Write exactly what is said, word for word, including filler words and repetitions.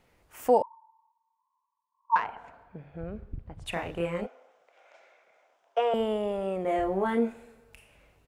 four, five. Mm-hmm. Let's try again. And uh, one,